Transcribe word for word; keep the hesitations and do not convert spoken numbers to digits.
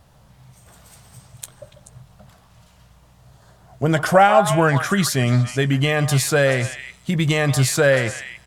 When the crowds were increasing, they began to say, he began to say,